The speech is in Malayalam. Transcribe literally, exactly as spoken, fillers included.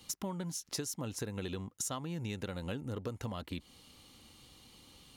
കറസ്പോണ്ടൻസ് ചെസ് മത്സരങ്ങളിലും സമയ നിയന്ത്രണങ്ങൾ നിർബന്ധമാക്കി.